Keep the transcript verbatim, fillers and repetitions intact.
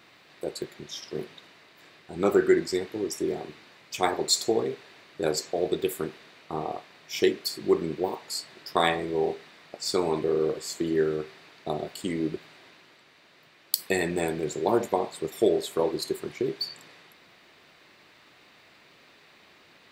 that's a constraint. Another good example is the um, child's toy. It has all the different uh, shapes, wooden blocks, a triangle, a cylinder, a sphere, uh, a cube. And then there's a large box with holes for all these different shapes.